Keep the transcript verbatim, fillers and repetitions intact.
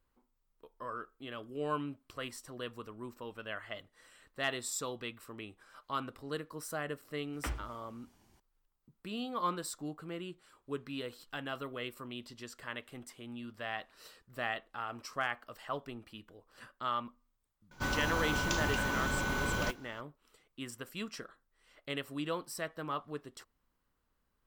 or, you know, warm place to live with a roof over their head. That is so big for me. On the political side of things, um, being on the school committee would be a, another way for me to just kind of continue that that um, track of helping people. Um, the generation that is in our schools right now is the future. And if we don't set them up with the